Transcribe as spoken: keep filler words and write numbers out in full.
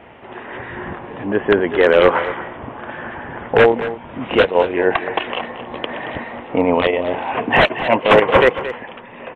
And this is a ghetto, old ghetto here. Anyway, uh, temporary fix.